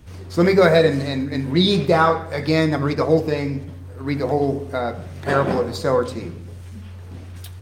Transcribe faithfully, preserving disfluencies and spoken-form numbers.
So let me go ahead and, and, and read out again. I'm going to read the whole thing, read the whole uh, parable of the sower to you.